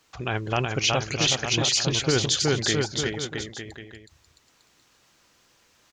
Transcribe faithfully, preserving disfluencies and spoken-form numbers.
von einem landwirtschaftlichen Höhenzug umgeben.